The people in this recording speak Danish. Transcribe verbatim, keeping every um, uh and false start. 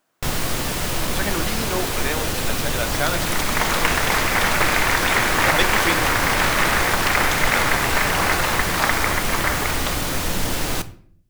Så kan du lige nå at lave et alternativ. Jeg har ikke kunnet finde.